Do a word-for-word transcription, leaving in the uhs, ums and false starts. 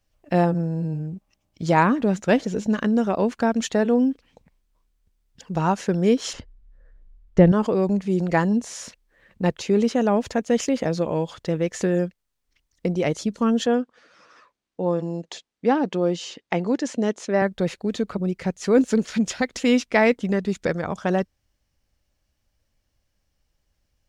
Ähm, ja, du hast recht, es ist eine andere Aufgabenstellung. War für mich dennoch irgendwie ein ganz natürlicher Lauf tatsächlich, also auch der Wechsel in die I T-Branche. Und ja, durch ein gutes Netzwerk, durch gute Kommunikations- und Kontaktfähigkeit, die natürlich bei mir auch relativ